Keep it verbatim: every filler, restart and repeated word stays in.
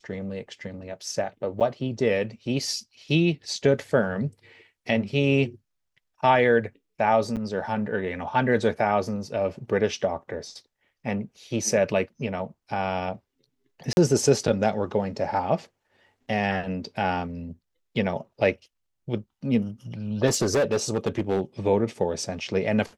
extremely, extremely upset. But what he did, he he stood firm, and he hired thousands or hundred, you know, hundreds or thousands of British doctors. And he said, like, you know, uh, this is the system that we're going to have. And, um, you know, like, with, you know, this is it. This is what the people voted for, essentially. And of